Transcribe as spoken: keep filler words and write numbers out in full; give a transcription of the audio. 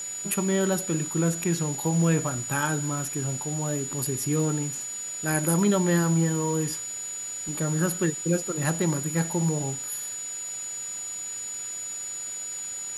Mucho miedo a las películas que son como de fantasmas, que son como de posesiones. La verdad a mí no me da miedo eso. En cambio esas películas con esa temática como